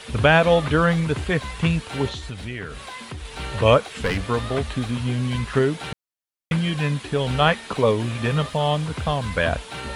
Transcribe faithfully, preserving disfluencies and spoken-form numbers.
The battle during the fifteenth was severe, but favorable to the Union troops, and continued until night closed in upon the combat.